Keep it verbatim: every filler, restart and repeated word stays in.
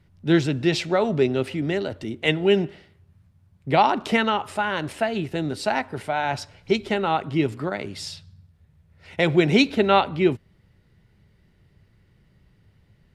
There's a disrobing of humility. And when God cannot find faith in the sacrifice, He cannot give grace. And when He cannot give